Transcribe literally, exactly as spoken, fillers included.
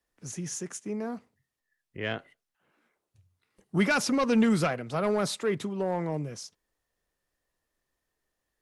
Is he sixty now? Yeah. We got some other news items. I don't want to stray too long on this.